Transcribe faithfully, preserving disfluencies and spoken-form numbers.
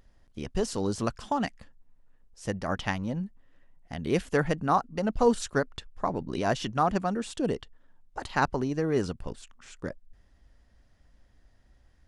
"The epistle is laconic," said D'Artagnan, "and if there had not been a postscript, probably I should not have understood it. But happily there is a postscript."